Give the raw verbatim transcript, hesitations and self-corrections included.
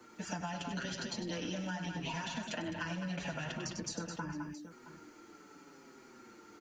Die Verwaltung richtet in der ehemaligen Herrschaft einen eigenen Verwaltungsbezirk ein.